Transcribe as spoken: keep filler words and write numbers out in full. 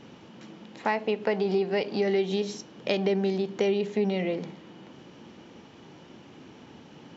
Five people delivered eulogies at the military funeral.